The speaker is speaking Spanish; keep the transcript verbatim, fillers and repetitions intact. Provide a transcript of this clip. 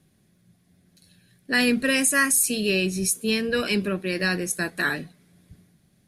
La empresa sigue existiendo en propiedad estatal.